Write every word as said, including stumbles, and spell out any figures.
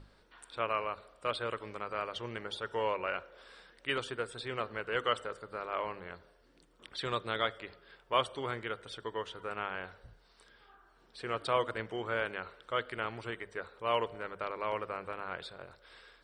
saadaan olla taas seurakuntana täällä sun nimessä koolla. Ja kiitos siitä, että sä siunat meitä jokaista, jotka täällä on. Ja siunat nämä kaikki vastuuhenkilöt tässä kokouksessa tänään. Ja siunat Saukatin puheen ja kaikki nämä musiikit ja laulut, mitä me täällä lauletaan tänään, Isä. Ja